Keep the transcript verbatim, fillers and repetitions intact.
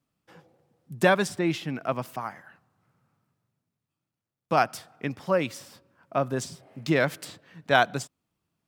devastation of a fire. But in place of this gift that the